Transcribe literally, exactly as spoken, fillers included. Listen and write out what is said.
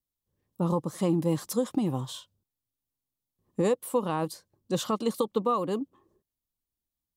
waarop er geen weg terug meer was. Hup, vooruit, de schat ligt op de bodem.